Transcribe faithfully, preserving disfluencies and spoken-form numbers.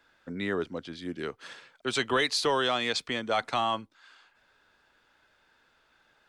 near as much as you do. There's a great story on E S P N dot com